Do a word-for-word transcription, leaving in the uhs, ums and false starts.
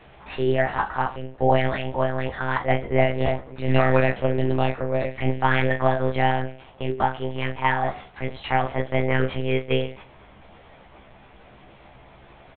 See your hot coffee boiling, boiling hot. That, that, yeah, you know when I put them in the microwave. And find the global jug in Buckingham Palace. Prince Charles has been known to use these.